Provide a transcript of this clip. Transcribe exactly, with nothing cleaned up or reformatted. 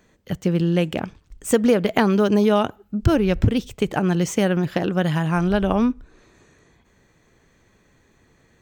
att jag ville lägga. Så blev det ändå, när jag började på riktigt analysera mig själv vad det här handlade om.